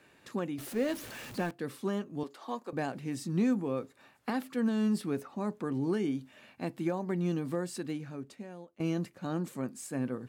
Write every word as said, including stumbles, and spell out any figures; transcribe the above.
twenty-fifth, Doctor Flint will talk about his new book, Afternoons with Harper Lee, at the Auburn University Hotel and Conference Center.